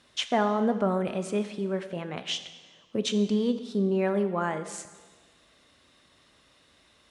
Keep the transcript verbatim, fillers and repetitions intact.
which fell on the bone as if he were famished, which indeed he nearly was.